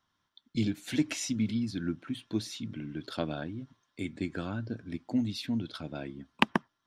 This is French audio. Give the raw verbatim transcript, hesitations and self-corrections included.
Il flexibilise le plus possible le travail et dégrade les conditions de travail.